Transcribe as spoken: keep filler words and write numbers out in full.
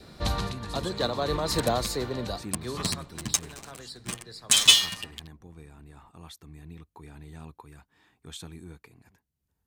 අද ජනවාරි මාසේ දාහේ වෙනිදා ගෙවුණු සතියේ ශ්‍රී ලංකාවේ සිදුවීම් සමග katseli hänen poveaan ja alastomia nilkkujaan ja jalkoja, joissa oli yökengät.